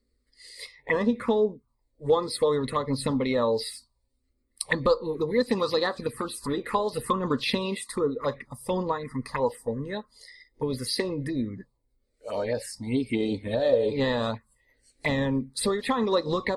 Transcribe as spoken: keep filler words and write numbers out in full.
And then he called once while we were talking to somebody else. And but the weird thing was, like, after the first three calls, the phone number changed to a, a, a phone line from California, but it was the same dude. Oh, yeah, sneaky. Hey. Yeah. And so we were trying to, like, look up